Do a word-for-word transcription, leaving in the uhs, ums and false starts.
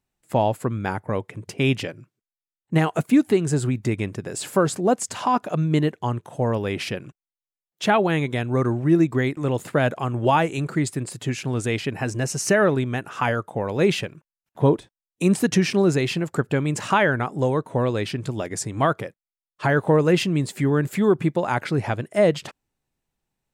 fall from macro contagion. Now, a few things as we dig into this. First, let's talk a minute on correlation. Chao Wang, again, wrote a really great little thread on why increased institutionalization has necessarily meant higher correlation. Quote, institutionalization of crypto means higher, not lower correlation to legacy market. Higher correlation means fewer and fewer people actually have an edge